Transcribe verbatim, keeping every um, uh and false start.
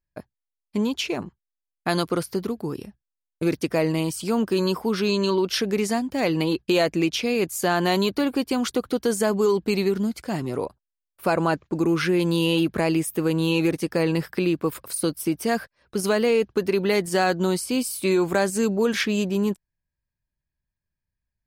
Ничем. Оно просто другое. Вертикальная съемка не хуже и не лучше горизонтальной, и отличается она не только тем, что кто-то забыл перевернуть камеру. Формат погружения и пролистывания вертикальных клипов в соцсетях позволяет потреблять за одну сессию в разы больше единиц